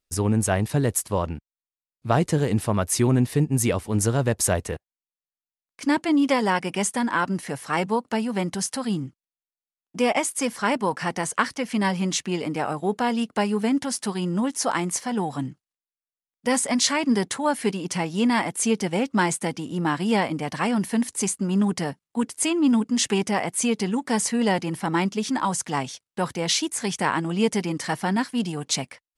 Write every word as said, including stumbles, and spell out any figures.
Personen seien verletzt worden. Weitere Informationen finden Sie auf unserer Webseite. Knappe Niederlage gestern Abend für Freiburg bei Juventus Turin. Der S C Freiburg hat das Achtelfinal-Hinspiel in der Europa League bei Juventus Turin null zu eins verloren. Das entscheidende Tor für die Italiener erzielte Weltmeister Di Maria in der dreiundfünfzigsten Minute. Gut zehn Minuten später erzielte Lukas Höhler den vermeintlichen Ausgleich, doch der Schiedsrichter annullierte den Treffer nach Videocheck.